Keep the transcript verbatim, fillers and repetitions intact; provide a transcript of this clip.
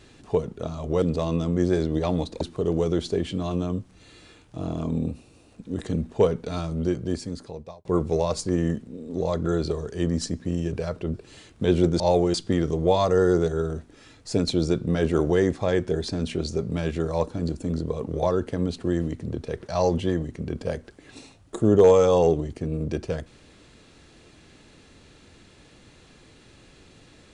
put uh, weapons on them. These days we almost always put a weather station on them. Um, we can put um, th these things called Doppler velocity loggers or A D C P, adaptive measure the always speed of the water. There are sensors that measure wave height. There are sensors that measure all kinds of things about water chemistry. We can detect algae. We can detect crude oil. We can detect